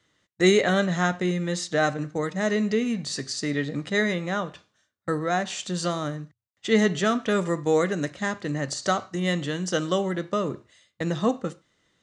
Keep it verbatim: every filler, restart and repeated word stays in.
The unhappy Miss Davenport had indeed succeeded in carrying out her rash design. She had jumped overboard, and the captain had stopped the engines and lowered a boat in the hope of